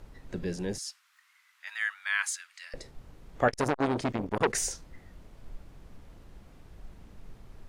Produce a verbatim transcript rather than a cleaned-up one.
the business, and they're in massive debt. Parks doesn't even keep books.